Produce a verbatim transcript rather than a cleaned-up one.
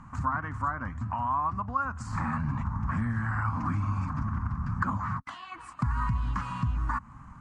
Friday, Friday on the Blitz. And here we go. It's Friday.